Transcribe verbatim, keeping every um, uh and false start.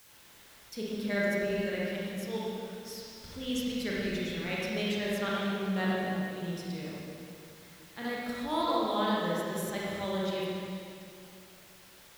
taking care of this baby that I can't console, please speak to your pediatrician, right, to make sure it's not anything medical we need to do. And I call a lot of this the psychology of